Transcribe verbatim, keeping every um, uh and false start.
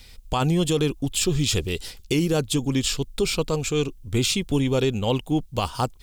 পানীয় জলের উৎস হিসেবে এই রাজ্যগুলির সত্তর শতাংশের বেশি পরিবারের নলকূপ বা হাত